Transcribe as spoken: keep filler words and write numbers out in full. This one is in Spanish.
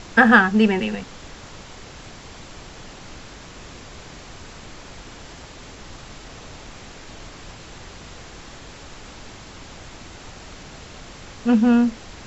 Ajá, dime, dime. Ujú.